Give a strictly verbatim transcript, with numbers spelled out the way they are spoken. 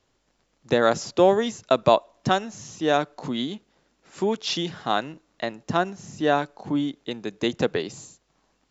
there are stories about Tan Siah Kwee Foo Chee Han and Tan Siah Kwee in the database